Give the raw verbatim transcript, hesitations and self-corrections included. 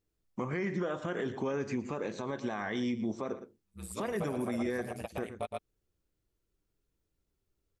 ما هي دي بقى فرق الكواليتي وفرق خامة لعيب وفرق بالظبط، فرق فرق فرق فرق دوريات. خامه لعيب فرق.